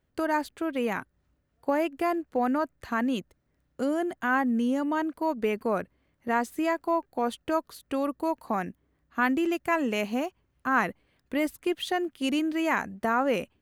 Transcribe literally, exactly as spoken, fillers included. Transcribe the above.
ᱡᱩᱠᱛᱚᱨᱟᱥᱴᱨᱚ ᱨᱮᱭᱟᱜ ᱠᱚᱭᱮᱠᱜᱟᱱ ᱯᱚᱱᱚᱛ ᱛᱷᱟᱹᱱᱤᱛ ᱟᱹᱱ ᱟᱨ ᱱᱤᱭᱚᱢᱟᱱ ᱠᱚ ᱵᱮᱜᱚᱨ ᱨᱟᱹᱥᱤᱭᱟᱹ ᱠᱚ ᱠᱚᱥᱴᱚᱠ ᱥᱴᱳᱨ ᱠᱚ ᱠᱷᱚᱱ ᱦᱟᱺᱰᱤ ᱞᱮᱠᱟᱱ ᱞᱮᱦᱮ ᱟᱨ ᱯᱨᱮᱥᱠᱨᱤᱯᱥᱚᱱ ᱠᱤᱨᱤᱧ ᱨᱮᱭᱟᱜ ᱫᱟᱣ ᱮ